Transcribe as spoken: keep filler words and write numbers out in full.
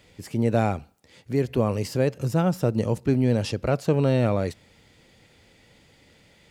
vždycky nedá. Virtuálny svet zásadne ovplyvňuje naše pracovné, ale aj